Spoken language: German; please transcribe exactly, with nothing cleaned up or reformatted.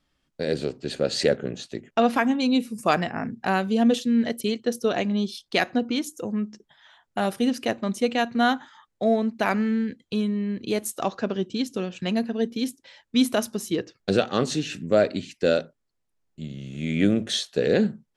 Also das war sehr günstig. Aber fangen wir irgendwie von vorne an. Äh, wir haben ja schon erzählt, dass du eigentlich Gärtner bist und äh, Friedhofsgärtner und Ziergärtner und dann in, jetzt auch Kabarettist oder schon länger Kabarettist. Wie ist das passiert? Also an sich war ich der Jüngste